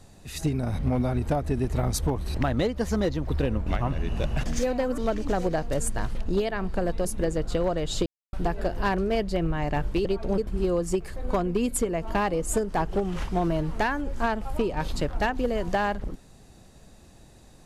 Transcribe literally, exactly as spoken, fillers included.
Ieftină modalitate de transport. Mai merită să mergem cu trenul? Mai merită. Eu de mă duc la Budapesta. Ieri am călătorit unsprezece ore și dacă ar merge mai rapid, eu zic, condițiile care sunt acum momentan ar fi acceptabile, dar